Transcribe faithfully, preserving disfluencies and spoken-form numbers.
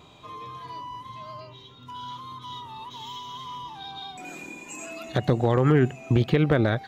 এত গরমের বিকেলবেলা